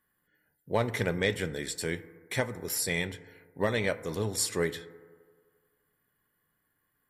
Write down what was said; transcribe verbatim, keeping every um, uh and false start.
One can imagine these two, covered with sand, running up the little street.